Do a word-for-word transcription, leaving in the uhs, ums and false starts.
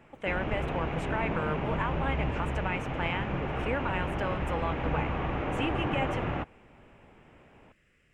Therapist or prescriber will outline a customized plan with clear milestones along the way, so you can get to